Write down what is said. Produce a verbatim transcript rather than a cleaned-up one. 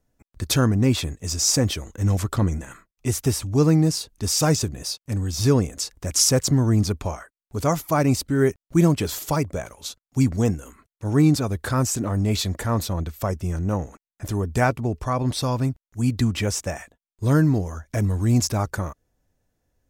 Determination is essential in overcoming them. It's this willingness, decisiveness, and resilience that sets Marines apart. With our fighting spirit, we don't just fight battles, we win them. Marines are the constant our nation counts on to fight the unknown. And through adaptable problem solving, we do just that. Learn more at marines dot com.